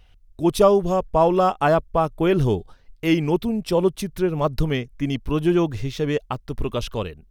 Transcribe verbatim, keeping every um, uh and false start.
Kochavva Paulo Ayyappa Coelho, এই নতুন চলচ্চিত্রের মাধ্যমে তিনি প্রযোজক হিসেবে আত্মপ্রকাশ করেন।